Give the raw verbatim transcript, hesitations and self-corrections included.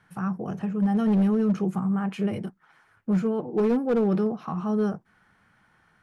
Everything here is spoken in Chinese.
发火，他说难道你没有用厨房吗之类的。我说我用过的我都好好的